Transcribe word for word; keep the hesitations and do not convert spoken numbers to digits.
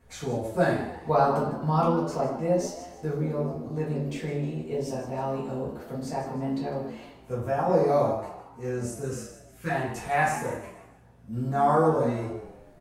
actual thing. Well, the model looks like this. The real living tree is a valley oak from Sacramento. The valley oak is this fantastic, gnarly